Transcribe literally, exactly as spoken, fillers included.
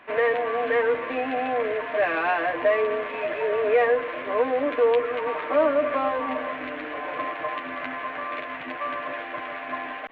من نفيس عليه يسعد الخبر